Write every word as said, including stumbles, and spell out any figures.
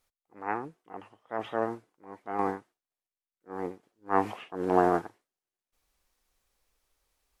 Man, that's especially most early, doing most of the lyrics.